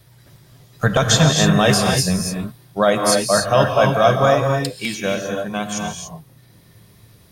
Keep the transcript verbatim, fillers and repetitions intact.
Production and licensing rights are held by Broadway Asia International.